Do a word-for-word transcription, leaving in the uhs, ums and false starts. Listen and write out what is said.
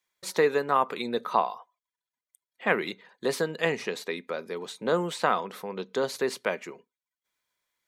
stayed them up in the car. Harry listened anxiously, but there was no sound from the dusty bedroom.